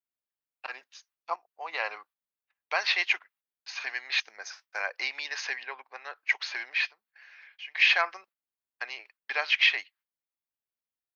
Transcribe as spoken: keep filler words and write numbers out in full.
Hani, t tam o yani. Ben şeye çok sevinmiştim mesela, Amy ile sevgili olduklarına çok sevinmiştim. Çünkü Sheldon, hani, birazcık şey